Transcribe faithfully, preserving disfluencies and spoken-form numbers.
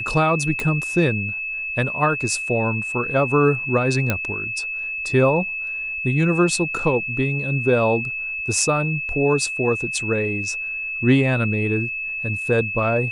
The clouds become thin, an arc is formed forever rising upwards, till, the universal cope being unveiled, the sun pours forth its rays, reanimated and fed by